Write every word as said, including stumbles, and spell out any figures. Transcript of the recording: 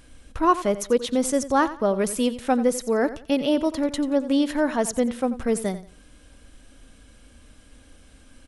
Profits which Missus Blackwell received from this work enabled her to relieve her husband from prison.